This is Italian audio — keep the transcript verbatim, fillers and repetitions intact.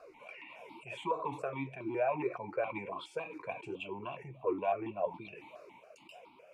Il suo accostamento ideale è con carni rosse, caccia giuna e pollame nobile.